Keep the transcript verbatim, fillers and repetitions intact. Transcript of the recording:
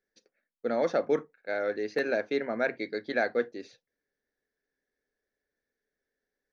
kuna osa purke oli selle firma märgiga kilekotis.